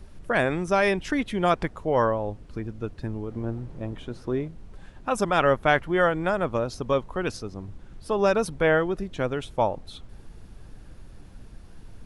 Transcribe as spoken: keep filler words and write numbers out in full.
Friends, I entreat you not to quarrel, pleaded the Tin Woodman anxiously. As a matter of fact, we are none of us above criticism, so let us bear with each other's faults.